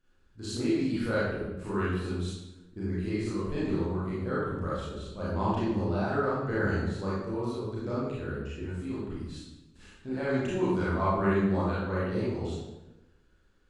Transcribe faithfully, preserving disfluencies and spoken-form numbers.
This may be effective, for instance, in the case of a pendulum working air compressors, by mounting the latter on bearings like those of the gun carriage in a field piece, and having two of them operating one at right angles.